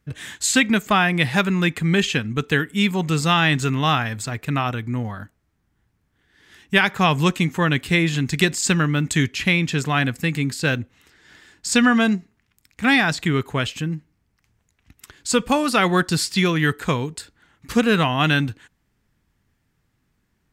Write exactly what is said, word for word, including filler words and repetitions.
signifying a heavenly commission, but their evil designs and lives I cannot ignore. Yakov, looking for an occasion to get Zimmerman to change his line of thinking, said, "Zimmerman, can I ask you a question? Suppose I were to steal your coat, put it on, and